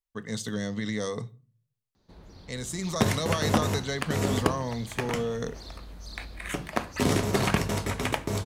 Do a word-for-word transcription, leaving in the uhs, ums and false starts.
with Instagram video. And it seems like nobody thought that J Prince was wrong for